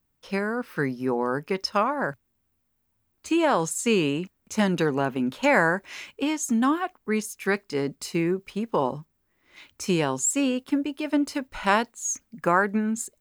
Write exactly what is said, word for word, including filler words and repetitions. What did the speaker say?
Care for your guitar. T L C, tender loving care, is not restricted to people. T L C can be given to pets, gardens,